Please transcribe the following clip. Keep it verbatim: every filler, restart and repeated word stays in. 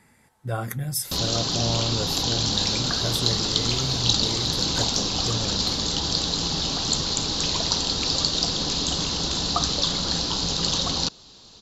Darkness fell upon the four men as they lay in wait at the morning.